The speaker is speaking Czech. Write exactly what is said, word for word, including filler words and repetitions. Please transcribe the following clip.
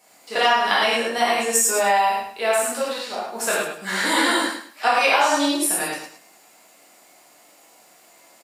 Že právě ne, neexistuje. Já jsem to řešila u sebe. Ok, ale mění se mi.